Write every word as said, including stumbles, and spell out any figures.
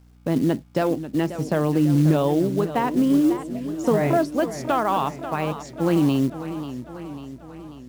but don't necessarily know what that means. So right. First, let's start off by explaining